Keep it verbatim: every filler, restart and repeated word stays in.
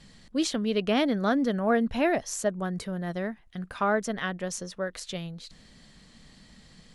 "We shall meet again in London or in Paris," said one to another, and cards and addresses were exchanged.